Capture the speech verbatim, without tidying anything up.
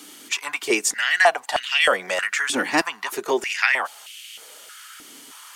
which indicates nine out of ten hiring managers are having difficulty hiring.